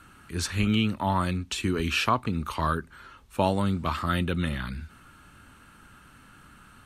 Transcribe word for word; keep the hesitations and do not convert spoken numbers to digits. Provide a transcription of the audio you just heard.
is hanging on to a shopping cart following behind a man.